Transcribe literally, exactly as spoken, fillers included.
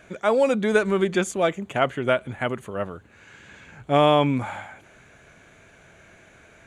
I want to do that movie just so I can capture that and have it forever. Um...